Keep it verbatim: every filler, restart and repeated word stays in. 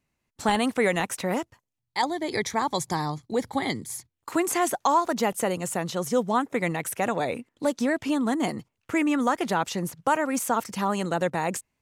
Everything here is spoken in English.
Planning for your next trip? Elevate your travel style with Quince. Quince has all the jet-setting essentials you'll want for your next getaway, like European linen, premium luggage options, buttery soft Italian leather bags,